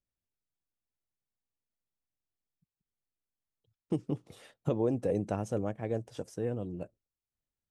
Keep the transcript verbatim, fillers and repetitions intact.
طب وانت انت حصل معاك حاجة انت شخصيا ولا لا؟